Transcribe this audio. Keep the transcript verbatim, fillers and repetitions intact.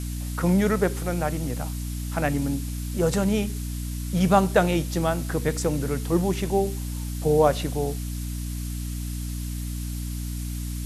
긍휼을 베푸는 날입니다. 하나님은 여전히 이방 땅에 있지만 그 백성들을 돌보시고 보호하시고